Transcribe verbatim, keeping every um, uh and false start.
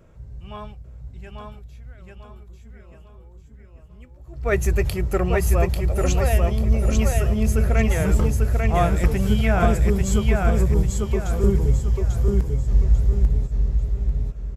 Мам, я мам, я там не покупайте такие тормоза, такие тормоза, они не, не, не сохраняют, не сохраняют. А, это не я, это не я, это не я.